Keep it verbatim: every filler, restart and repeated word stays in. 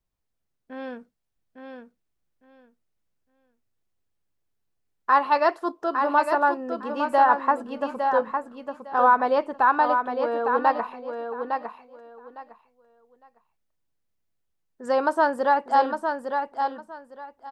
امم. امم. امم. على حاجات في الطب على حاجات في مثلا الطب جديدة، مثلا ابحاث جديدة في جديدة، الطب، ابحاث جديدة في او الطب، عمليات او اتعملت عمليات و- اتعملت ونجحت، و- ونجحت. زي مثلا زراعة زي قلب. مثلا زراعة قلب.